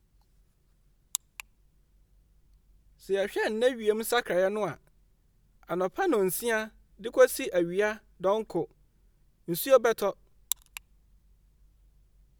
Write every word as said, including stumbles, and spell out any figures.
Sɛ yɛhwɛ nnɛ wiem sakraeɛ no a, anɔpa nonsia de kosi awia dɔnko, nsuo bɛtɔ.